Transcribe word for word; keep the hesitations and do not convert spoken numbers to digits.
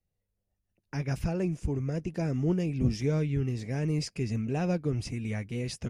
Agafà la informàtica amb una il·lusió i unes ganes que semblava com si li hagués tocat